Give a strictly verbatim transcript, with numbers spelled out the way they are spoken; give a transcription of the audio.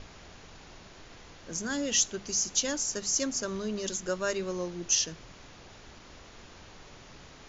Знаешь, что ты сейчас совсем со мной не разговаривала лучше.